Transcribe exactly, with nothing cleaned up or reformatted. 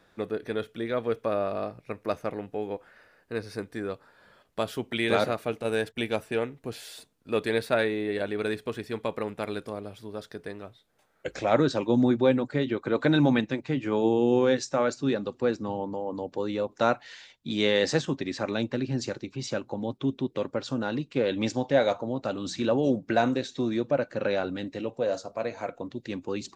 no te, que no explica, pues para reemplazarlo un poco en ese sentido. Para suplir claro. esa falta de explicación, pues lo tienes ahí a libre disposición para preguntarle todas las dudas que tengas. Claro, es algo muy bueno que yo creo que en el momento en que yo estaba estudiando, pues no, no, no podía optar. Y es eso, utilizar la inteligencia artificial como tu tutor personal y que él mismo te haga como tal un sílabo o un plan de estudio para que realmente lo puedas aparejar con tu tiempo disponible.